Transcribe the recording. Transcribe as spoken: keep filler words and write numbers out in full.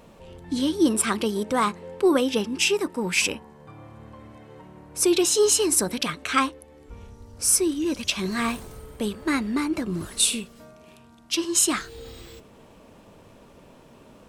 也隐藏着一段不为人知的故事。随着新线索的展开，岁月的尘埃被慢慢的抹去，真相